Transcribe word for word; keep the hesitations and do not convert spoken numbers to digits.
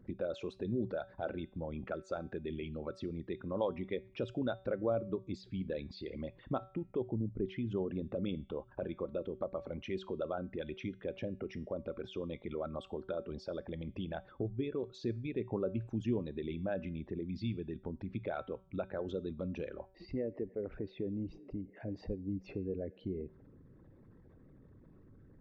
sostenuta al ritmo incalzante delle innovazioni tecnologiche, ciascuna traguardo e sfida insieme, ma tutto con un preciso orientamento, ha ricordato Papa Francesco davanti alle circa centocinquanta persone che lo hanno ascoltato in Sala Clementina, ovvero servire con la diffusione delle immagini televisive del pontificato la causa del Vangelo. Siate professionisti al servizio della Chiesa.